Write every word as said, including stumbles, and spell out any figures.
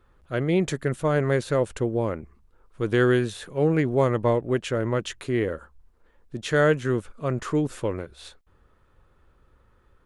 I mean to confine myself to one, for there is only one about which I much care, the charge of untruthfulness.